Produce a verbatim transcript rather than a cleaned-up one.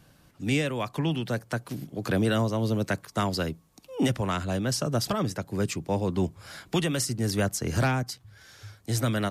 mieru a kľudu, tak, tak okrem iného samozrejme, tak naozaj neponáhľajme sa, dá správame si takú väčšiu pohodu. Budeme si dnes viacej hrať, neznamená